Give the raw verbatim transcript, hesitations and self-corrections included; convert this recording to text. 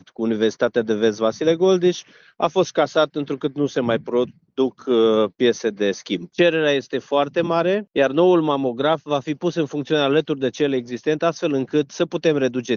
cu Universitatea de Vest Vasile Goldiș a fost casat întrucât nu se mai produc piese de schimb. Cererea este foarte mare, iar noul mamograf va fi pus în funcțiune alături de cel existent, astfel încât să putem reduce